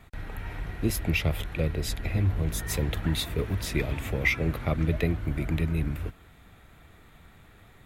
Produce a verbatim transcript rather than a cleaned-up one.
Wissenschaftler des Helmholtz-Zentrums für Ozeanforschung haben Bedenken wegen der Nebenwirkungen.